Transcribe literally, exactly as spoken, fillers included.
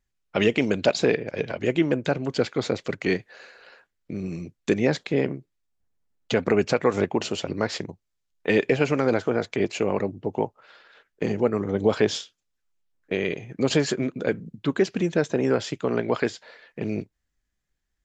Había que inventarse, eh, había que inventar muchas cosas porque mm, tenías que, que aprovechar los recursos al máximo. Eh, eso es una de las cosas que he hecho ahora un poco. Eh, bueno, los lenguajes. Eh, no sé, si- n- eh, ¿tú qué experiencia has tenido así con lenguajes en,